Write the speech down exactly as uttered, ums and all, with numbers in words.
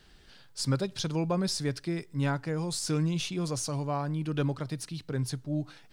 Jsme teď před volbami svědky nějakého silnějšího zasahování do demokratických principů